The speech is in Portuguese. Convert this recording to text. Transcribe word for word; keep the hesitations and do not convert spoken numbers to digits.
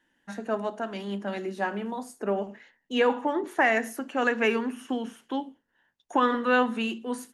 acha que eu vou também, então ele já me mostrou. E eu confesso que eu levei um susto quando eu vi os